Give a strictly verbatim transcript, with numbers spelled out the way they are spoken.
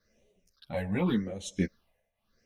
I really must be.